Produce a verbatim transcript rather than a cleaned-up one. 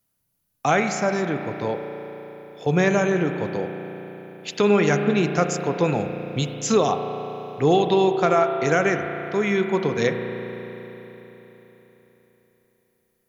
愛されること、褒められること、人の役に立つことのみっつは労働から得られるということで、